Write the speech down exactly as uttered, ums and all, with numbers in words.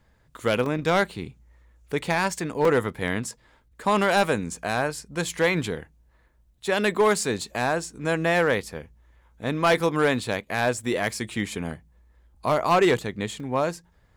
Gretel and Darky. The cast in order of appearance: Connor Evans as the Stranger, Jenna Gorsuch as the narrator, and Michael Marinchak as the executioner. Our audio technician was